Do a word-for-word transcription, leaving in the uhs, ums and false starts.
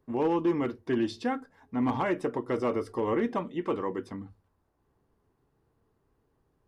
Володимир Теліщак намагається показати з колоритом і подробицями.